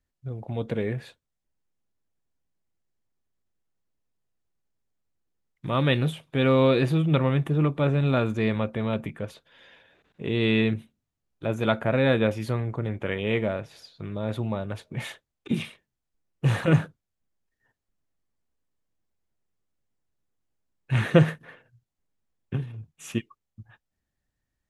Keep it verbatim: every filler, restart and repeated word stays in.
Son como tres, más o menos, pero eso normalmente solo pasa en las de matemáticas. Eh, las de la carrera ya sí son con entregas, son más humanas, pues. Sí.